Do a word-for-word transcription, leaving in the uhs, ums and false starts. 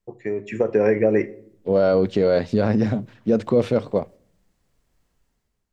Donc, euh, tu vas te régaler. Ouais, ok, ouais. Il y a, il y a- il y a de quoi faire, quoi.